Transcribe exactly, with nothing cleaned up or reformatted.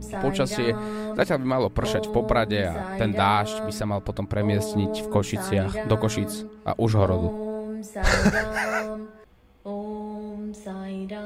počasie. Zatiaľ by malo pršať v Poprade a ten dážď by sa mal potom premiestniť v Košiciach do Košic a Užhorodu.